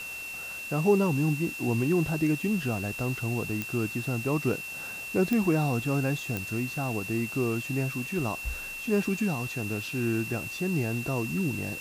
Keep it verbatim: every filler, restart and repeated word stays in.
然后呢，我们用并我们用它的一个均值啊来当成我的一个计算标准。那这回啊，我就要来选择一下我的一个训练数据了。训练数据啊，我选的是两千年到一五年